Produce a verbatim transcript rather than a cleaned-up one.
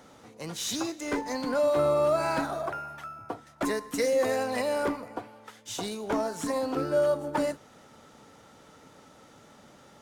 And she didn't know how to tell him she was in love with